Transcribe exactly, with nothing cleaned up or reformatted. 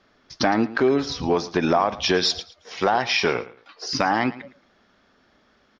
Tankers was the largest flasher sank